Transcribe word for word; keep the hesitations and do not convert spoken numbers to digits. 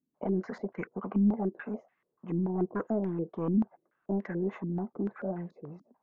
une société organisatrice du Monaco Hurricane International Conferences.